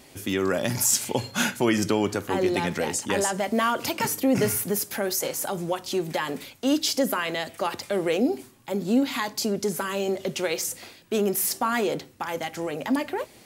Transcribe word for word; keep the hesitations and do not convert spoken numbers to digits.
for your rants for, for his daughter for I getting a dress. Yes. I love that. Now, take us through this, this process of what you've done. Each designer got a ring, and you had to design a dress being inspired by that ring. Am I correct?